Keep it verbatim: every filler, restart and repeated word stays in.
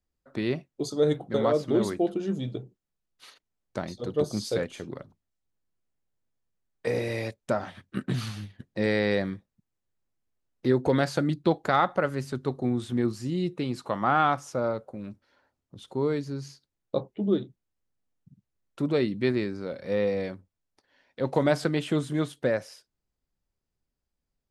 P, Você vai meu recuperar máximo é dois oito. pontos de vida. Tá, Você então vai eu pra tô com sete sete. agora. É, tá. É, eu começo a me tocar pra ver se eu tô com os meus itens, com a massa, com as coisas. Tá tudo aí. Tudo aí, beleza. É, eu começo a mexer os meus pés.